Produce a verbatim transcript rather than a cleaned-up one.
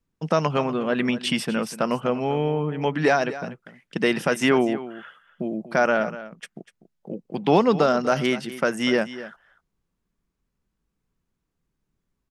não tá no ramo do alimentício, né? Você tá no ramo imobiliário, cara. Que daí ele fazia o, o cara, tipo, o, o dono da, da rede fazia